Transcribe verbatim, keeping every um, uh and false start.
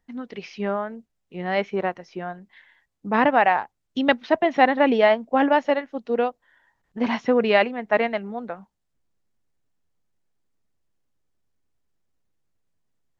nutrición y una deshidratación bárbara. Y me puse a pensar en realidad en cuál va a ser el futuro de la seguridad alimentaria en el mundo.